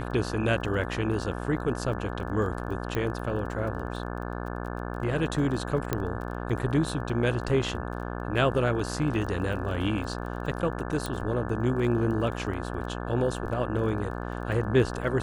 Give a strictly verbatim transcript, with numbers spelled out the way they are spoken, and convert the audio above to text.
Practice in that direction is a frequent subject of mirth with Jan's fellow travelers. The attitude is comfortable and conducive to meditation, and now that I was seated and at my ease, I felt that this was one of the New England luxuries which, almost without knowing it, I had missed ever